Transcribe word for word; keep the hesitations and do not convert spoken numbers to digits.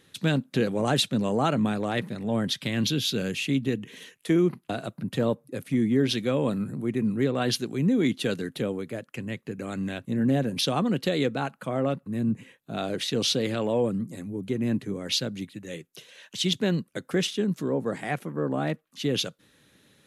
spent, uh, well, I spent a lot of my life in Lawrence, Kansas. Uh, she did too, uh, up until a few years ago, and we didn't realize that we knew each other till we got connected on uh, internet. And so I'm going to tell you about Carla, and then uh, she'll say hello, and, and we'll get into our subject today. She's been a Christian for over half of her life. She has a